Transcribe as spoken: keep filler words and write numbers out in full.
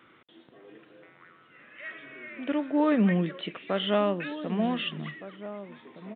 другой мультик пожалуйста можно